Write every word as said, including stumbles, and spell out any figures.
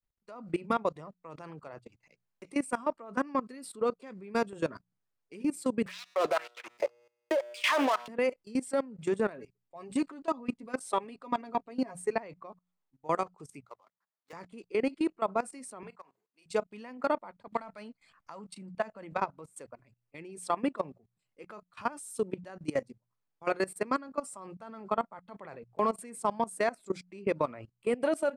बीमा ମଧ୍ୟ ପ୍ରଦାନ କରାଯାଇଥାଏ। ଏଥିସହ ପ୍ରଧାନମନ୍ତ୍ରୀ ସୁରକ୍ଷା ବୀମା ଯୋଜନା ଏହି ସୁବିଧା ପ୍ରଦାନ କରିଥାଏ। ଏହା ମଧ୍ୟରେ ଇ-ଶ୍ରମ ଯୋଜନାରେ ପଞ୍ଜୀକୃତ ହୋଇଥିବା ଶ୍ରମିକମାନଙ୍କ ପାଇଁ ଆସିଲା ଏକ ବଡ଼ ଖୁସି ଖବର, ଯାହାକି ଏଣିକି ପ୍ରବାସୀ ଶ୍ରମିକଙ୍କୁ ନିଜ ପିଲାଙ୍କର ପାଠପଢ଼ା ପାଇଁ ଆଉ ଚିନ୍ତା କରିବା ଆବଶ୍ୟକ ନାହିଁ। ଏଣି ଶ୍ରମିକଙ୍କୁ ଏକ ଖାସ୍ ସୁବିଧା ଦିଆଯିବ, ଫଳରେ ସେମାନଙ୍କ ସନ୍ତାନଙ୍କର ପାଠପଢ଼ାରେ କୌଣସି ସମସ୍ୟା ସୃଷ୍ଟି ହେବ ନାହିଁ। କେନ୍ଦ୍ର ସରକାର